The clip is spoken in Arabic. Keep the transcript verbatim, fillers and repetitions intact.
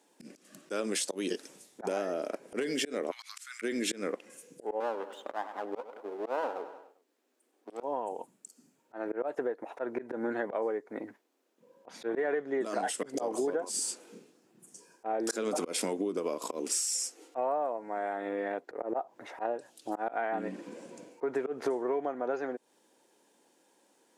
ده مش طبيعي، ده رينج جنرال، هو حرفيا رينج جنرال. واو الصراحة، واو واو انا دلوقتي بقيت محتار جدا مين هيبقى اول اتنين. اصل ليا ريبلي لا مش موجودة، تخيل ما تبقاش موجودة بقى خالص. اه ما يعني هتبقى لا مش عارف يعني كنت ضد رومان ما لازم